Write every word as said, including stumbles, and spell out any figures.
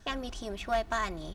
แกมีทีมช่วยป้าอันนี้